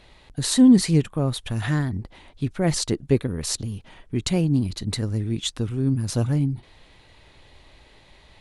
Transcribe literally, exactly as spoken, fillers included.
As soon as he had grasped her hand, he pressed it vigorously, retaining it until they reached the Rue Mazarine.